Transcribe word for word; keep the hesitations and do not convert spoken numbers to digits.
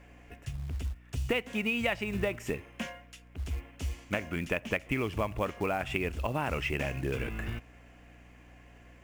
Tetkirigyes indexet! Megbüntettek tilosban parkolásért a városi rendőrök.